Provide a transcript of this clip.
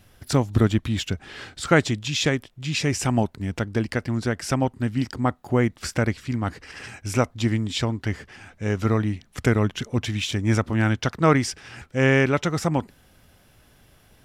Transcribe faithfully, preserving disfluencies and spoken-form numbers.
Co w brodzie piszcze? Słuchajcie, dzisiaj, dzisiaj samotnie, tak delikatnie mówiąc, jak samotny wilk McQuaid w starych filmach z lat dziewięćdziesiątych w roli, w tej roli oczywiście niezapomniany Chuck Norris. Dlaczego samotnie?